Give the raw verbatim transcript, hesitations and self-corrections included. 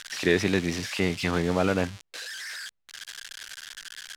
escribes y les dices que, que jueguen Valorant.